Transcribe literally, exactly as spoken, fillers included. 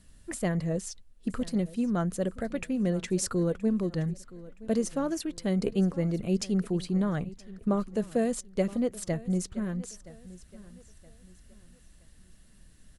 Sandhurst. He put in a few months at a preparatory military school at Wimbledon, but his father's return to England in eighteen forty-nine marked the first definite step in his plans.